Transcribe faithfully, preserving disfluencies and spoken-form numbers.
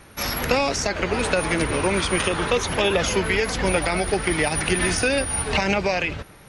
და საკრებულოს დადგენება, რომლის მიხედვითაც ყველა სუბიექტს ჰქონდა გამოყოფილი ადგილის თანაბარი